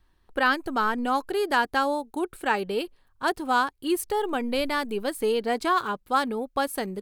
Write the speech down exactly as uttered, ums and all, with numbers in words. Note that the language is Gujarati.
પ્રાંતમાં નોકરીદાતાઓ ગુડ ફ્રાઇડે અથવા ઇસ્ટર મન્ડેના દિવસે રજા આપવાનું પસંદ